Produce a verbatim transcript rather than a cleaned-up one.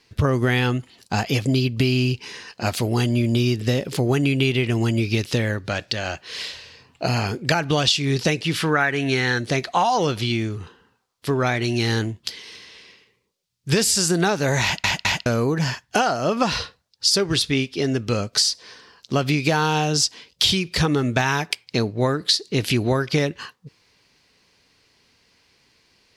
program, uh, if need be, uh, for when you need that, for when you need it and when you get there. But uh, uh, God bless you. Thank you for writing in. Thank all of you for writing in. This is another episode of Sober Speak in the Books. Love you guys. Keep coming back. It works if you work it.